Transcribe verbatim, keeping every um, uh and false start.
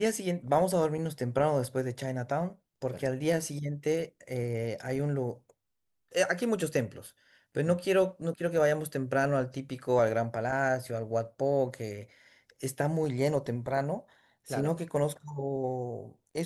día siguiente, vamos a dormirnos temprano después de Chinatown, porque al día siguiente eh, hay un lugar, aquí hay muchos templos, pero no quiero, no quiero que vayamos temprano al típico, al Gran Palacio, al Wat Po, que está muy lleno temprano, sino Claro. que conozco,